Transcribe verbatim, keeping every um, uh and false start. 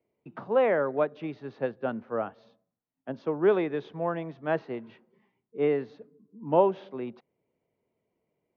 declare what Jesus has done for us. And so really this morning's message is mostly